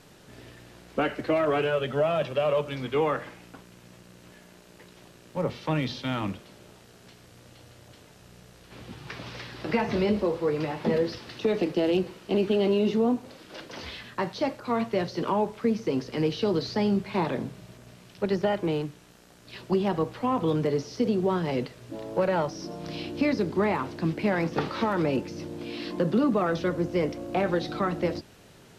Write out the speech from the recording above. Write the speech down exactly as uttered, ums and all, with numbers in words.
Backed the car right out of the garage without opening the door. What a funny sound. I've got some info for you, Matheaters. Terrific, Teddy. Anything unusual? I've checked car thefts in all precincts, and they show the same pattern. What does that mean? We have a problem that is citywide. What else? Here's a graph comparing some car makes. The blue bars represent average car thefts.